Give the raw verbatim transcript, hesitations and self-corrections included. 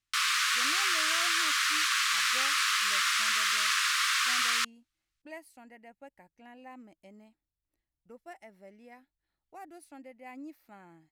Dzona le woawo hã si abe le srɔ̃ɖeɖe, srɔ̃ɖeɣi kple srɔ̃ɖeɖe ƒe kakla la me ene. Ɖoƒe evelia, woaɖo srɔ̃ɖeɖea anyi fãa